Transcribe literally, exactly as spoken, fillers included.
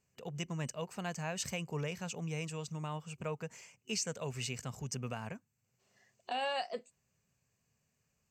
op dit moment ook vanuit huis, geen collega's om je heen zoals normaal gesproken. Is dat overzicht dan goed te bewaren? Uh, het,